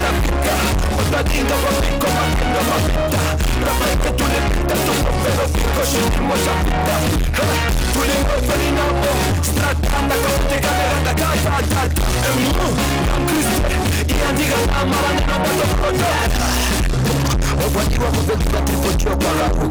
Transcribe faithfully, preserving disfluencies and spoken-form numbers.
táctica. Otra tinta con cinco partiendo papita. Rapa es que tú le pintas tu pero cinco scendiamo già fitta. Tu le vuoi fare in ambo strattanda con te camerata casa alta. E mu, non Cristo i antica la mala nella banda progetta. O quando io avevo detto che ti faccio parlare